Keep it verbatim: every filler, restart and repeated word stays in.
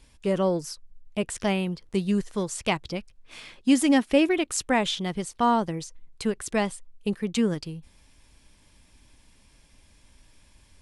"Skittles," exclaimed the youthful skeptic, using a favorite expression of his father's to express incredulity.